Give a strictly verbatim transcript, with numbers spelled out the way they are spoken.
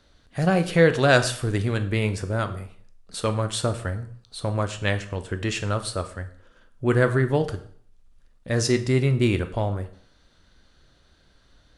Had I cared less for the human beings about me, so much suffering, so much national tradition of suffering, would have revolted, as it did indeed appall me.